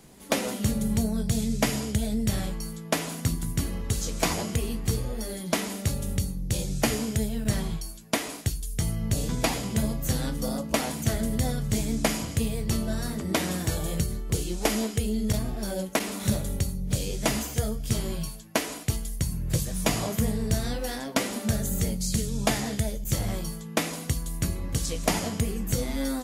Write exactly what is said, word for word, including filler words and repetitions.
You gotta be down.